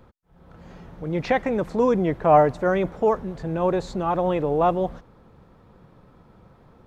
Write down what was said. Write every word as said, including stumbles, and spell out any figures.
When you're checking the fluid in your car, it's very important to notice not only the level